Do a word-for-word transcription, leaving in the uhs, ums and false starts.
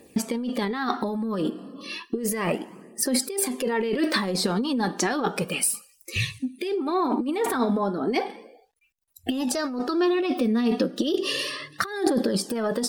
してみたら重い、うざい、そして避けられる対象になっちゃうわけです。でも皆さん思うのはね、えー、じゃあ求められてないとき、彼女として私